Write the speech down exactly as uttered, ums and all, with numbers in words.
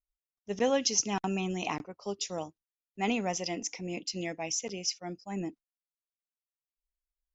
The village is now mainly agricultural; many residents commute to nearby cities for employment.